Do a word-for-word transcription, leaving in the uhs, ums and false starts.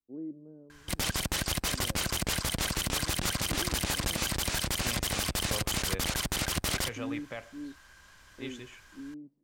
Slim. Ficas ali perto. Diz, diz.